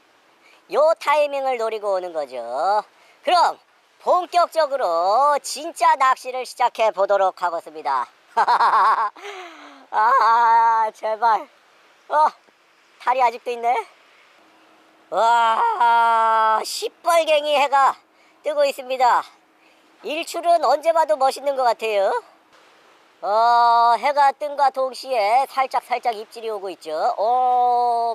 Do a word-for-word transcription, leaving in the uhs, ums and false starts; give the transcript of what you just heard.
요 타이밍을 노리고 오는 거죠. 그럼 본격적으로 진짜 낚시를 시작해 보도록 하겠습니다. 아, 제발. 어, 탈이 아직도 있네. 와, 시뻘갱이 해가 뜨고 있습니다. 일출은 언제 봐도 멋있는 것 같아요. 어, 해가 뜬과 동시에 살짝 살짝 입질이 오고 있죠. 오,